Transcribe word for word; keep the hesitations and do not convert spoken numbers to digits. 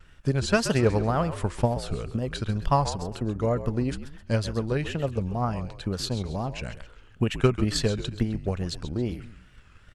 The necessity of allowing for falsehood makes it impossible to regard belief as a relation of the mind to a single object, which could be said to be what is believed.